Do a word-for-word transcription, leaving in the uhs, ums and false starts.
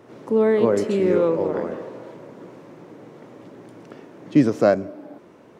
Glory, Glory to you, O Lord. Lord. Jesus said,